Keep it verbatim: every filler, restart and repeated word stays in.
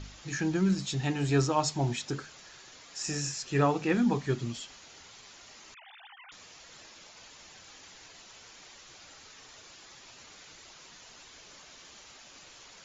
düşündüğümüz için henüz yazı asmamıştık. Siz kiralık eve mi bakıyordunuz?